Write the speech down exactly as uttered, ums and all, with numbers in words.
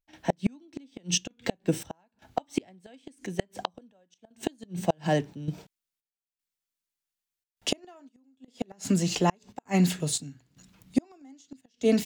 hat Jugendliche in Stuttgart gefragt, ob sie ein solches Gesetz auch in Deutschland für sinnvoll halten. Kinder und Jugendliche lassen sich leicht beeinflussen. Junge Menschen verstehen